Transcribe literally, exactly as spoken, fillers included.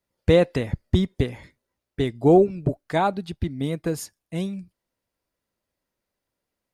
Peter Piper pegou um bocado de pimentas em